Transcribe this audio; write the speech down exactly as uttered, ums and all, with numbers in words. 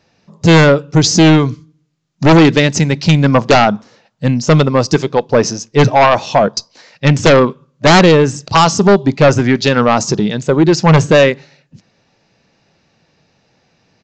to pursue really advancing the kingdom of God in some of the most difficult places is our heart. And so that is possible because of your generosity. And so we just want to say